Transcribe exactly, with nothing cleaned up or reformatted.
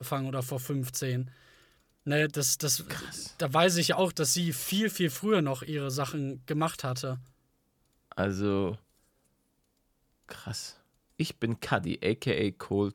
angefangen oder vor fünfzehn. Ne, das, das, Krass. Da weiß ich auch, dass sie viel, viel früher noch ihre Sachen gemacht hatte. Also, krass. Ich bin Cuddy, a k a. Cold